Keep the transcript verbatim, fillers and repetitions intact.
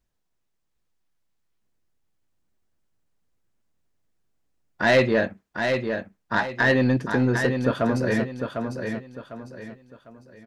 عادي يعني عادي يعني ع- عادي ان انت تنزل ست خمس ايام ست خمس ايام ست خمس ايام ست خمس ايام